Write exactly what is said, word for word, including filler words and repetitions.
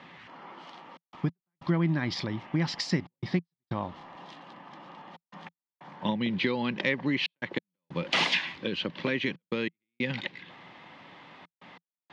With the bag growing nicely, we ask Sid what he thinks of it all. I'm enjoying every second of it. It's a pleasure to be here.